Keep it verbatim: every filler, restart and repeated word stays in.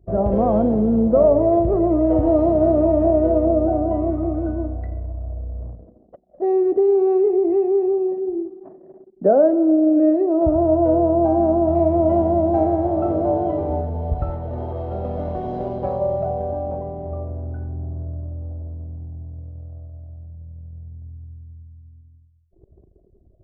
Zaman doğru sevdiğim dönmüyor.